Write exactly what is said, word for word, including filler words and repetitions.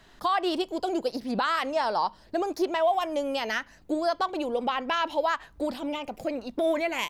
ข้อดีที่กูต้องอยู่กับอีผีบ้าเนี่ยเหรอแล้วมึงคิดไหมว่าวันหนึ่งเนี่ยนะกูจะต้องไปอยู่โรงพยาบาลบ้าเพราะว่ากูทำงานกับคนอย่างอีปูเนี่ยแหละ